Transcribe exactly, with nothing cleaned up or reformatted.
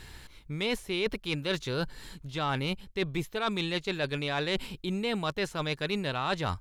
में सेह्त केंदर च जाने ते बिस्तरा मिलने च लग्गने आह्‌ले इन्ने मते समें करी नराज आं।